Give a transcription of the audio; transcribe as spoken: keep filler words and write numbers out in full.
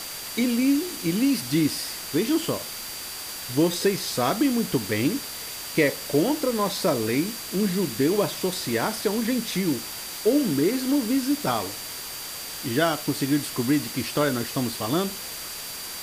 e, li, e lhes disse, vejam só, vocês sabem muito bem que é contra nossa lei um judeu associar-se a um gentio, ou mesmo visitá-lo. Já conseguiu descobrir de que história nós estamos falando?